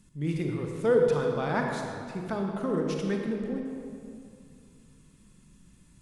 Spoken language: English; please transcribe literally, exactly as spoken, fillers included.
Meeting her a third time by accident, he found courage to make an appointment.